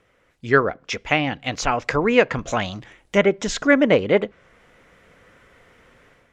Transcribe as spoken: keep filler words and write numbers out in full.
Europe, Japan, and South Korea complained that it discriminated